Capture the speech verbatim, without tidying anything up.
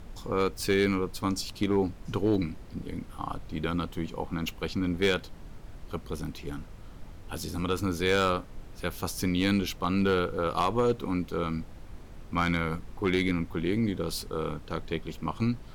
äh, zehn oder zwanzig Kilo Drogen in irgendeiner Art, die dann natürlich auch einen entsprechenden Wert repräsentieren. Also ich sag mal, das ist eine sehr, sehr faszinierende, spannende äh, Arbeit und ähm, meine Kolleginnen und Kollegen, die das äh, tagtäglich machen,